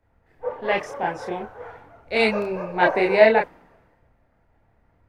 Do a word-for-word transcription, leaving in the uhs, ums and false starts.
la expansión en materia de la